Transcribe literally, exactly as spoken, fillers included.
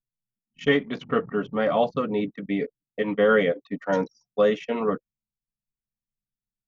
Shape descriptors may also need to be invariant to translation